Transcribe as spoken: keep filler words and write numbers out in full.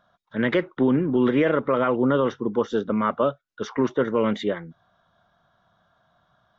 En aquest punt voldria arreplegar alguna de les propostes de mapa dels clústers valencians.